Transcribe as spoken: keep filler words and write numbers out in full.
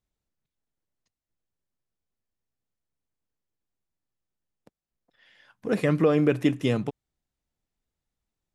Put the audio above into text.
Por ejemplo, invertir tiempo.